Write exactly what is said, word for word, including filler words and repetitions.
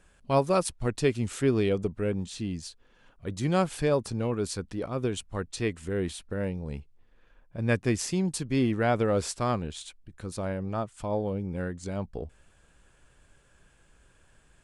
While thus partaking freely of the bread and cheese, I do not fail to notice that the others partake very sparingly, and that they seem to be rather astonished because I am not following their example.